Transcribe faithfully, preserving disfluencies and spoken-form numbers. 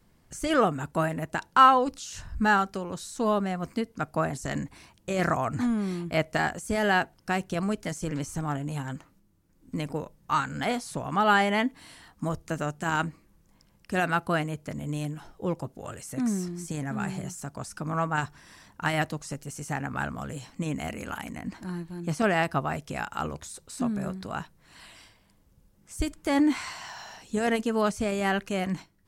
silloin mä koen, että ouch, mä oon tullut Suomeen, mutta nyt mä koen sen eron. Mm. Että siellä kaikkien muiden silmissä mä olin ihan niin kuin Anne, suomalainen, mutta tota, kyllä mä koen itteni niin ulkopuoliseksi mm. siinä vaiheessa, mm. koska mun oma ajatukset ja sisäinen maailma oli niin erilainen. Aivan. Ja se oli aika vaikea aluksi sopeutua. Mm. Sitten joidenkin vuosien jälkeen